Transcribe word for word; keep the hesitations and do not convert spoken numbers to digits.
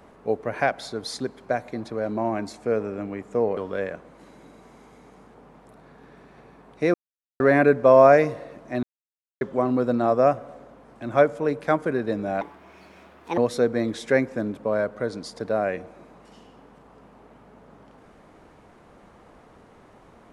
or perhaps have slipped back into our minds further than we thought were there. Here we are surrounded by and one with another, and hopefully comforted in that, and also being strengthened by our presence today.